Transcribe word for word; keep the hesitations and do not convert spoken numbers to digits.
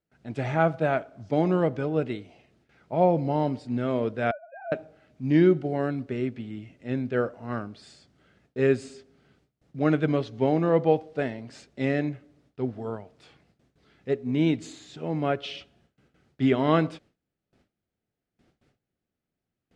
And to have that vulnerability. All moms know that that newborn baby in their arms is one of the most vulnerable things in the world. It needs so much beyond